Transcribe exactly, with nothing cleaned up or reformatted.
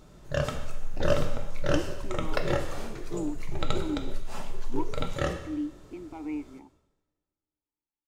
In Bavaria.